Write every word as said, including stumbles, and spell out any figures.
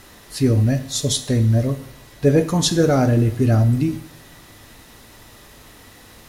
sostennero deve considerare le piramidi